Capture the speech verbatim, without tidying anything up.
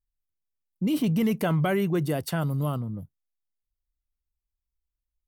N'ihi gịnị ka mbara igwe ji acha anụnụ anụnụ?